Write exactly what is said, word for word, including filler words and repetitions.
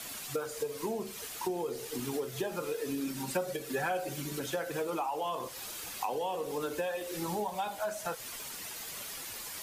بس الروت كوز اللي هو الجذر المسبب لهذه المشاكل، هذول عوارض عوارض ونتائج، إنه هو ما تأسس